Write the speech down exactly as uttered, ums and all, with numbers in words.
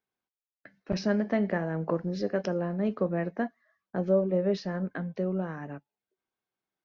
Façana tancada amb cornisa catalana i coberta a doble vessant amb teula àrab.